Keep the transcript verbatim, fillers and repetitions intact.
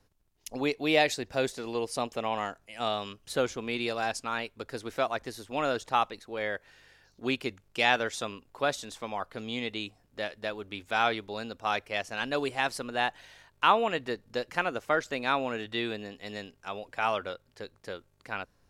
we we actually posted a little something on our um, social media last night because we felt like this was one of those topics where we could gather some questions from our community that, that would be valuable in the podcast. And I know we have some of that. I wanted to, the, kind of the first thing I wanted to do, and then and then I want Kyler to, to, to kind of